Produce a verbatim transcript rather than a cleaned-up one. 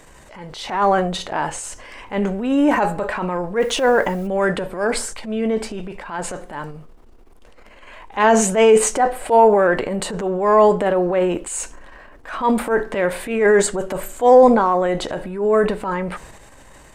and challenged us, and we have become a richer and more diverse community because of them. As they step forward into the world that awaits, comfort their fears with the full knowledge of your divine.